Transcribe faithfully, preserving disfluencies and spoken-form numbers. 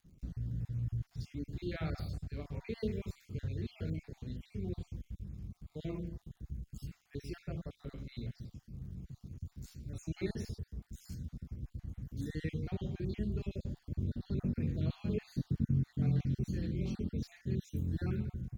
Si un día te va corriendo, si fue de día, como dijimos, con de ciertas patologías. A su vez, le estamos pidiendo a todos los prestadores para que se den presente su plan